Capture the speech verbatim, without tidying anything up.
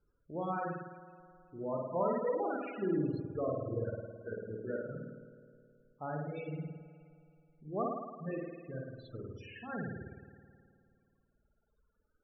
Why, what are your shoes done with? Said the Griffin. I mean, what makes them so shiny?